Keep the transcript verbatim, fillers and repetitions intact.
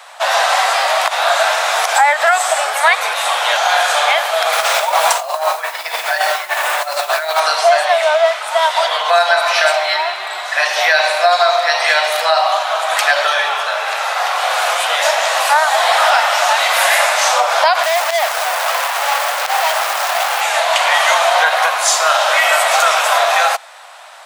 Airdrop принимать? Нет. Нет? Курбанов Шамиль, Кадиасланов Кадиаслав. Готовится. Добрый день.